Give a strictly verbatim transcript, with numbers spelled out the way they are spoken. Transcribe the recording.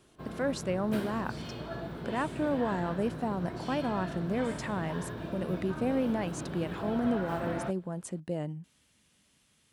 At first they only laughed, but after a while they found that quite often there were times when it would be very nice to be at home in the water as they once had been.